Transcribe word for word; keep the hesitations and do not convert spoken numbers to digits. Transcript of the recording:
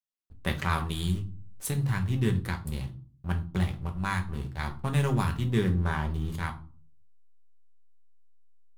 แต่คราวนี้เส้นทางที่เดินกลับเนี่ยมันแปลกมากๆเลยครับเพราะในระหว่างที่เดินมานี้ครับ